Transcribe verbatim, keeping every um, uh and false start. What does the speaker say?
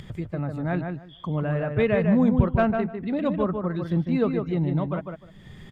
fiesta nacional como la de la pera es muy importante, primero por, por el sentido que tiene, ¿no? Para,